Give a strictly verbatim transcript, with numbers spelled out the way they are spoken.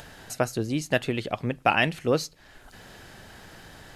was du siehst, natürlich auch mit beeinflusst.